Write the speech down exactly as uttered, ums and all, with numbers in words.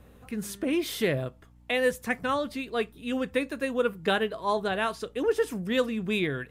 fucking spaceship. And its technology, like, you would think that they would have gutted all that out. So it was just really weird.